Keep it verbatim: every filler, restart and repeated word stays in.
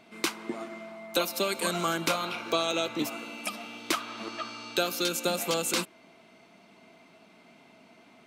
Das Zeug in meinem Plan ballert mich. Das ist das, was ich